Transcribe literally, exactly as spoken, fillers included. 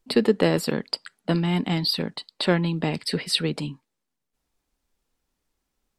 "To the desert," the man answered, turning back to his reading.